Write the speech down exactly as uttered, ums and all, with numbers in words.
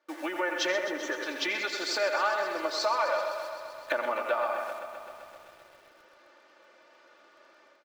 We win championships. And Jesus has said, I am the Messiah, and I'm going to die.